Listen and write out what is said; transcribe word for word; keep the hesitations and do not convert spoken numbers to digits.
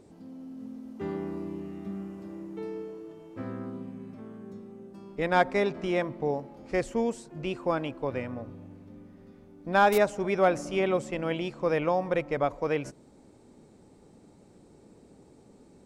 En aquel tiempo Jesús dijo a Nicodemo: Nadie ha subido al cielo sino el Hijo del Hombre que bajó del cielo.